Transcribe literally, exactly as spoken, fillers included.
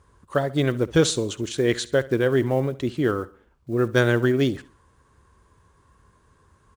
cracking of the pistols, which they expected every moment to hear, would have been a relief.